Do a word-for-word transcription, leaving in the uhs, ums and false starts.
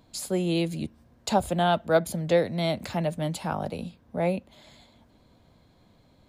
sleeve, you toughen up, rub some dirt in it kind of mentality, right?